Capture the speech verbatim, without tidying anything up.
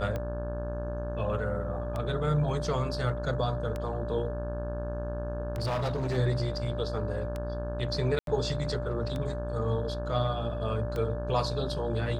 है। और अगर मैं मोहित चौहान से हटकर बात करता हूँ तो ज़्यादा तो मुझे अरिजीत ही पसंद है। एक सिंगर कौशिकी चक्रवर्ती में उसका एक क्लासिकल सॉन्ग है